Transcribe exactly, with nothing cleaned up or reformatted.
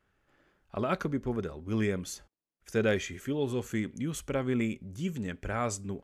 Ale ako by povedal Williams, vtedajší filozofi ju spravili divne prázdnu